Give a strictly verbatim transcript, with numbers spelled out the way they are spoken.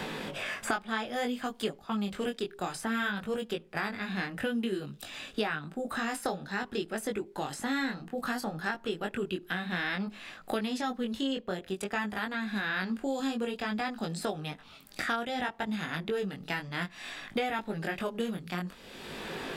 ซัพพลายเออร์ที่เขาเกี่ยวข้องในธุรกิจก่อสร้างธุรกิจร้านอาหารเครื่องดื่มอย่างผู้ค้าส่งค้าปลีกวัสดุก่อสร้างผู้ค้าส่งค้าปลีกวัตถุดิบอาหารคนให้เช่าพื้นที่เปิดกิจการร้านอาหารผู้ให้บริการด้านขนส่งเนี่ยเขาได้รับปัญหาด้วยเหมือนกันนะได้รับผลกระทบด้วยเหมือนกัน